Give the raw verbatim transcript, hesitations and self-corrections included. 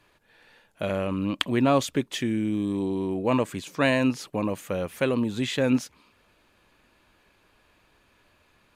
Um, we now speak to one of his friends, one of uh, fellow musicians.